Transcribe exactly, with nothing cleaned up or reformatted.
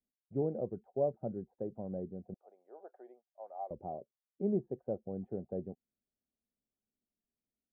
Join over twelve hundred State Farm agents in putting your recruiting on autopilot. Any successful insurance agent